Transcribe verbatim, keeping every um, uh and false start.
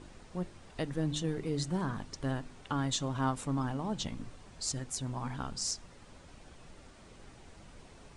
What adventure is that that I shall have for my lodging? Said Sir Marhaus.